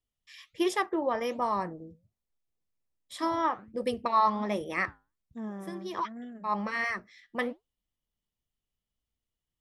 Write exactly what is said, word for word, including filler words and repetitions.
พี่ชอบดูวอลเลย์บอลชออบดูปิงปองอะไรอย่างเงี้ยอ่ซึ่งพี่อ่อนาปิงปองมากมัน